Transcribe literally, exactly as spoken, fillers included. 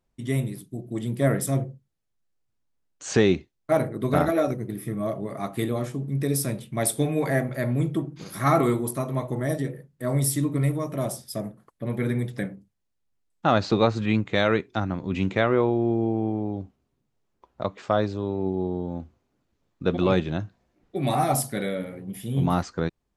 James, com, com o Jim Carrey, sabe? Sei. Cara, eu dou Tá. gargalhada com aquele filme. Eu- Aquele eu acho interessante. Mas como é, é muito raro eu gostar de uma comédia, é um estilo que eu nem vou atrás, sabe? Pra não perder muito tempo. Ah, mas tu gosta de Jim Carrey. Ah, não. O Jim Carrey é o. É o que faz o. Bom, Debiloid, né? o Máscara, O enfim. Máscara.